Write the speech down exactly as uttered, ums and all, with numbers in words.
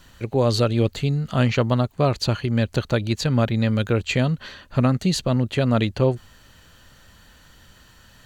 երկու հազար յոթին այն ժամանակվա Արցախի մեր թղթագիծը Մարինե Մկրտչյան Հրանտի սպանության առիթով